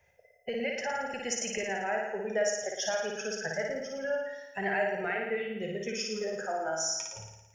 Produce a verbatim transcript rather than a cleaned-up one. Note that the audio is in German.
In Litauen gibt es die General Povilas Plechavičius Kadettenschule, eine allgemeinbildende Mittelschule in Kaunas.